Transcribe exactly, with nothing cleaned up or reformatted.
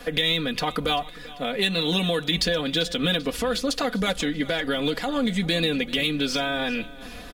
game and talk about uh, it in a little more detail in just a minute. But first, let's talk about your, your background. Luke, how long have you been in the game design